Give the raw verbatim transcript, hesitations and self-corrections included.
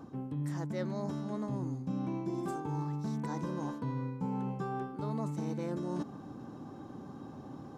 風も炎も水も光もどの精霊も